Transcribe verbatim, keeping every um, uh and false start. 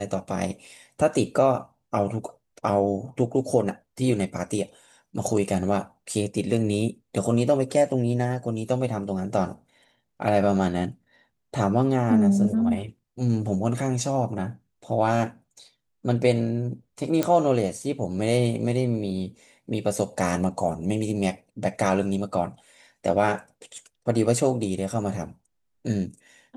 อะไรต่อไปถ้าติดก็เอาทุกเอาทุกทุกคนอะที่อยู่ในปาร์ตี้อะมาคุยกันว่าโอเคติดเรื่องนี้เดี๋ยวคนนี้ต้องไปแก้ตรงนี้นะคนนี้ต้องไปทำตรงนั้นต่ออะไรประมาณนั้นถามว่างาอืนอะสนุกไหมมอืมผมค่อนข้างชอบนะเพราะว่ามันเป็นเทคนิคอลโนเลจที่ผมไม่ได้ไม่ได้มีมีประสบการณ์มาก่อนไม่มีแบ็กกราวด์เรื่องนี้มาก่อนแต่ว่าพอดีว่าโชคดีได้เข้ามาทำอืม